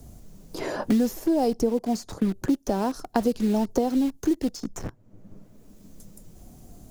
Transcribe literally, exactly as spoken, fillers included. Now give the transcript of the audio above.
Le feu a été reconstruit plus tard avec une lanterne plus petite.